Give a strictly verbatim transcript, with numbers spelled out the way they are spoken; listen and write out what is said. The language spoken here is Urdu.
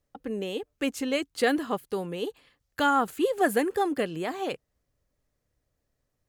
آپ نے پچھلے چند ہفتوں میں کافی وزن کم کر لیا ہے!